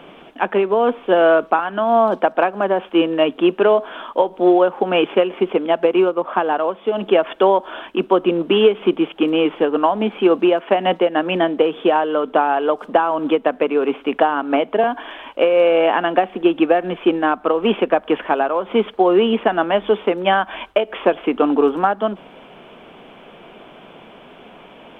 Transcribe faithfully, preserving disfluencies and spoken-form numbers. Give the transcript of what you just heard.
Ακριβώς πάνω τα πράγματα στην Κύπρο, όπου έχουμε εισέλθει σε μια περίοδο χαλαρώσεων και αυτό υπό την πίεση της κοινής γνώμης, η οποία φαίνεται να μην αντέχει άλλο τα lockdown και τα περιοριστικά μέτρα. Ε, αναγκάστηκε η κυβέρνηση να προβεί σε κάποιες χαλαρώσεις που οδήγησαν αμέσως σε μια έξαρση των κρουσμάτων.